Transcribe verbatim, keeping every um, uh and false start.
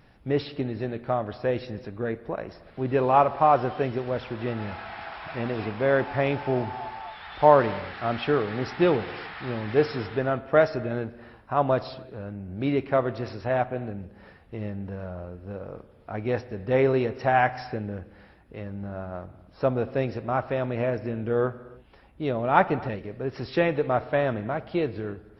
Michigan is in the conversation. It's a great place. We did a lot of positive things at West Virginia, and it was a very painful party, I'm sure, and it still is. You know, this has been unprecedented, how much uh, media coverage this has happened, and, and uh, the, I guess, the daily attacks and, the, and uh, some of the things that my family has to endure. You know, and I can take it, but it's a shame that my family, my kids are